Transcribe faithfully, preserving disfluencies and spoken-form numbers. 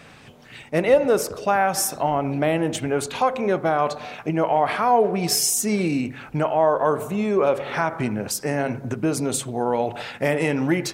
And in this class on management, it was talking about, you know, our, how we see, you know, our, our view of happiness in the business world and in retail